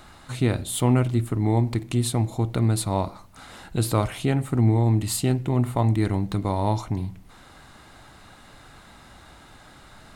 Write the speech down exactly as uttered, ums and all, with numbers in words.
gee, sonder die vermoë om te kies om God te mishaag, is daar geen vermoë om die seën te ontvang deur hom te behaag nie.